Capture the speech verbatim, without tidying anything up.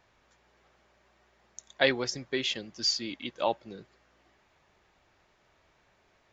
I was impatient to see it opened.